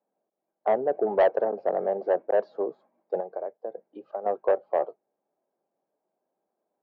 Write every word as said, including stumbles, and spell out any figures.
Han de combatre els elements adversos, tenen caràcter i fan el cor fort.